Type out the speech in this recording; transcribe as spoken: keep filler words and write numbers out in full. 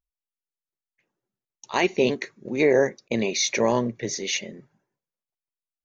I think we're in a strong position.